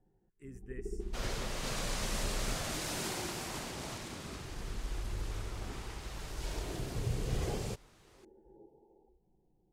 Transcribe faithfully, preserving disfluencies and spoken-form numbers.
is this...